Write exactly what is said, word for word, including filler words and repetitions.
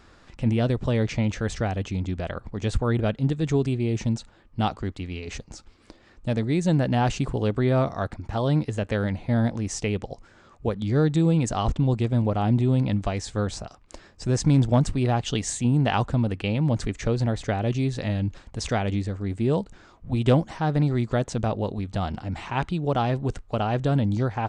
Can the other player change her strategy and do better? We're just worried about individual deviations, not group deviations. Now, the reason that Nash equilibria are compelling is that they're inherently stable. What you're doing is optimal given what I'm doing and vice versa. So this means once we've actually seen the outcome of the game, once we've chosen our strategies and the strategies are revealed, we don't have any regrets about what we've done. I'm happy what I've, with what I've done and you're happy